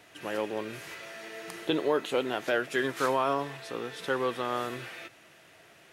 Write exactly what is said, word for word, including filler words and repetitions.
My old one didn't work, so I didn't have power steering for a while. So this turbo's on.